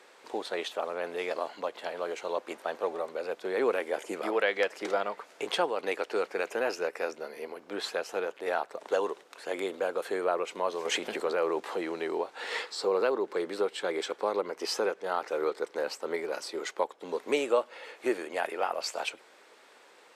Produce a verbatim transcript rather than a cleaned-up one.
Pósza István a vendégem, a Batthyány Lajos Alapítvány programvezetője. Jó reggelt kívánok! Jó reggelt kívánok! Én csavarnék a történeten, ezzel kezdeném, hogy Brüsszel szeretné át, szegény belga főváros, ma azonosítjuk az Európai Unióval. Szóval az Európai Bizottság és a Parlament is szeretné áterőltetni ezt a migrációs paktumot, még a jövő nyári választások